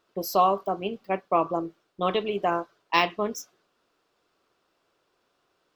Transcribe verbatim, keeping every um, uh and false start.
to solve the min-cut problem, notably the advanced